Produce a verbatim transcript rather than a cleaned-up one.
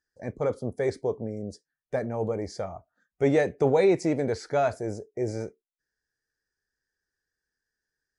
and put up some Facebook memes that nobody saw. But yet the way it's even discussed is is